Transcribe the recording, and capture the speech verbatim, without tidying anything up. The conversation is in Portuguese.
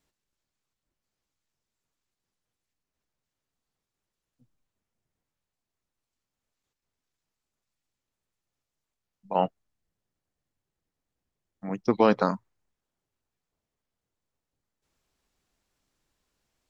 Bom, muito bom então.